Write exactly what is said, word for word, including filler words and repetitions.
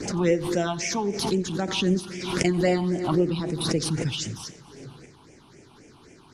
with uh, short introductions, and then I will be happy to take some questions.